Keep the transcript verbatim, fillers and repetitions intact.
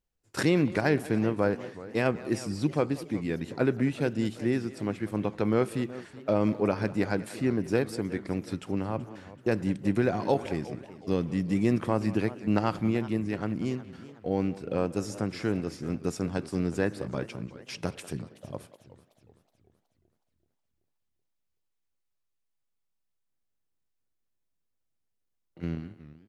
extrem geil finde, weil er ist super wissbegierig. Alle Bücher, die ich lese, zum Beispiel von Doktor Murphy, ähm, oder halt, die halt viel mit Selbstentwicklung zu tun haben, ja, die, die will er auch lesen. So, die, die gehen quasi direkt nach mir, gehen sie an ihn. Und äh, das ist dann schön, dass, dass dann halt so eine Selbstarbeit schon stattfinden darf. Mhm.